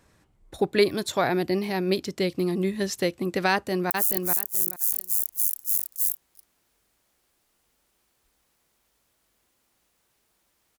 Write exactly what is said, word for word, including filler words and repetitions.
problemet, tror jeg, med den her mediedækning og nyhedsdækning, det var, at den var, at den var, at den var, at den var.